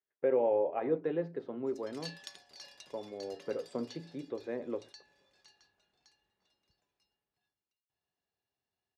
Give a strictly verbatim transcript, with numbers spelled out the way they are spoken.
Pero hay hoteles que son muy buenos, como pero son chiquitos, ¿eh? Los